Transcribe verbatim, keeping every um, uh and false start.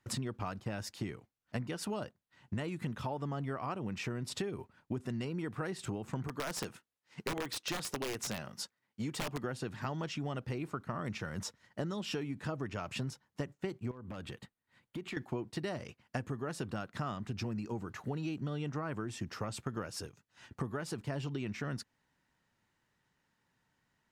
It's in your podcast queue. And guess what? Now you can call them on your auto insurance too with the Name Your Price tool from Progressive. It works just the way it sounds. You tell Progressive how much you want to pay for car insurance, and they'll show you coverage options that fit your budget. Get your quote today at Progressive dot com to join the over twenty-eight million drivers who trust Progressive. Progressive Casualty Insurance.